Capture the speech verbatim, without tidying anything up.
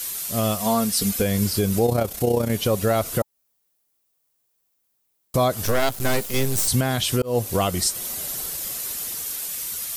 uh, on some things, and we'll have full N H L draft clock draft night in Smashville. Robbie.